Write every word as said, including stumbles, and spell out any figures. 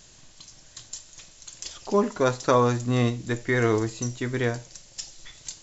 сколько осталось дней до первого сентября